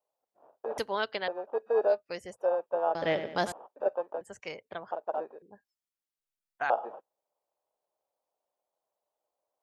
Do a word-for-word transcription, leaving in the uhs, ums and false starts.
Supongo que en algún futuro, pues esto va a traer más recompensas que trabajar para alguien más. Ah.